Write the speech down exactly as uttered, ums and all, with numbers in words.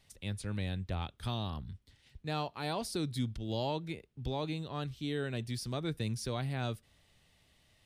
answer man dot com. Now, I also do blog blogging on here, and I do some other things. So I have